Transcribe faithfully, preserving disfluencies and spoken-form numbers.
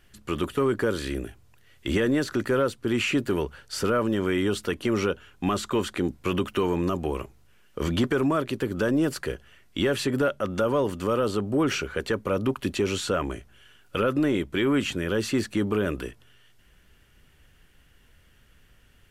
продуктовой корзины. Я несколько раз пересчитывал, сравнивая ее с таким же московским продуктовым набором. В гипермаркетах Донецка я всегда отдавал в два раза больше, хотя продукты те же самые. Родные, привычные российские бренды.